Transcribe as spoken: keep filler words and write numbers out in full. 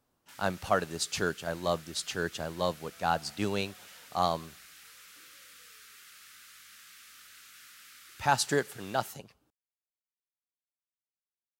I'm part of this church. I love this church. I love what God's doing. Um, pastor it for nothing.